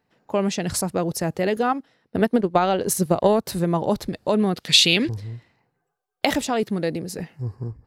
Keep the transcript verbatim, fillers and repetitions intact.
כל מה שנחשף בערוצי הטלגרם, באמת מדובר על זוועות ומראות מאוד מאוד קשים. איך אפשר להתמודד עם זה?